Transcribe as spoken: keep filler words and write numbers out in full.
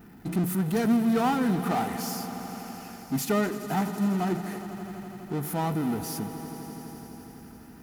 We can forget who we are in Christ. We start acting like we're fatherless.